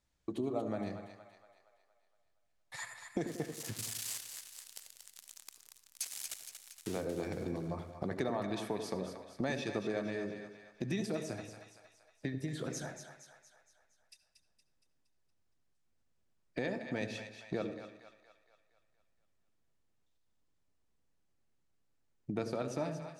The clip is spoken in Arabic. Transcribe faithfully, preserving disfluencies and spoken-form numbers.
كنت بتقول المانيا. لا اله الا الله، انا كده ما عنديش فرصه بقى. ماشي طب يعني اديني سؤال سهل. اديني سؤال سهل. ايه ماشي يلا. ده سؤال سهل.